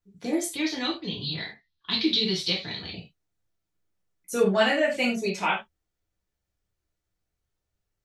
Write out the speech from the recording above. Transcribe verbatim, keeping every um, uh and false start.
there's there's an opening here. I could do this differently. So one of the things we talked